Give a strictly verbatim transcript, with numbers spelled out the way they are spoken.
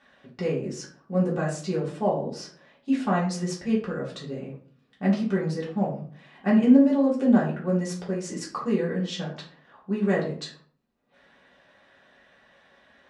Days when the Bastille falls, he finds this paper of today, and he brings it home, and in the middle of the night, when this place is clear and shut, we read it.